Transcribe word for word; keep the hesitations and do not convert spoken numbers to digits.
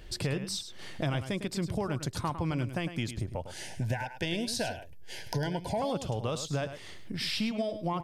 kids, and I think it's important to compliment and thank these people. That being said, Grandma Carla told us that she won't want